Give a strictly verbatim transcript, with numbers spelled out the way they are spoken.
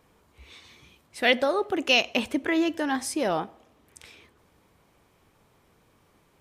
Sobre todo porque este proyecto nació